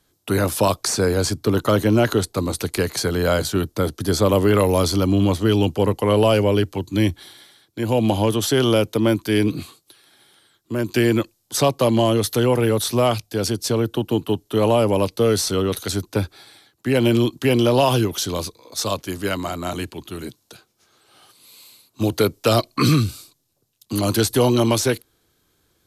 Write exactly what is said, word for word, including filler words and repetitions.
ja fakseja ja sitten oli kaiken näköistä tämmöistä kekseliäisyyttä. Piti saada virolaisille muun muassa Villun porukalle laivaliput, niin, niin homma hoitui silleen, että mentiin, mentiin satamaan, josta Jori Jots lähti ja sitten siellä oli tutun tuttuja laivalla töissä, jotka sitten pienen, pienillä lahjuksilla saatiin viemään nämä liput ylitte. Mutta että on tietysti ongelma se,